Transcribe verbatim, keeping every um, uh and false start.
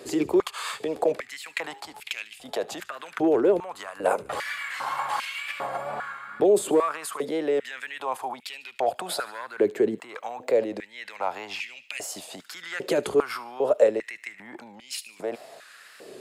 Silcook, une compétition qualificative pardon, pour l'heure mondiale. Bonsoir et soyez les bienvenus dans Info Week-end pour tout savoir de l'actualité en Calédonie et dans la région Pacifique. Il y a quatre jours, elle était élue Miss Nouvelle